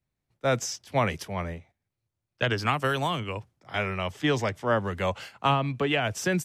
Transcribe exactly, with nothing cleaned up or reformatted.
That's twenty twenty. That is not very long ago. I don't know. Feels like forever ago. Um, but yeah, since